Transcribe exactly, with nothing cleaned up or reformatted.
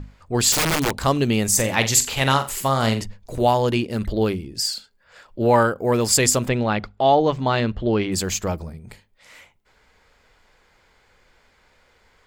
where someone will come to me and say, I just cannot find quality employees. Or or they'll say something like, all of my employees are struggling.